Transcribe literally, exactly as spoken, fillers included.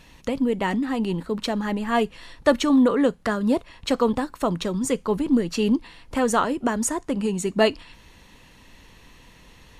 Tết Nguyên đán hai không hai hai, tập trung nỗ lực cao nhất cho công tác phòng chống dịch covid mười chín, theo dõi, bám sát tình hình dịch bệnh,